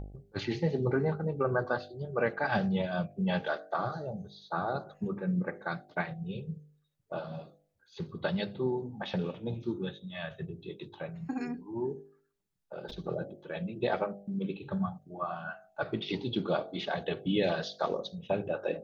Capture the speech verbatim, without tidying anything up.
Basisnya sebenarnya kan implementasinya mereka hanya punya data yang besar, kemudian mereka training, uh, sebutannya tuh machine learning tuh biasanya, jadi dia di training dulu, uh, setelah di training dia akan memiliki kemampuan, tapi di situ juga bisa ada bias kalau misalnya data yang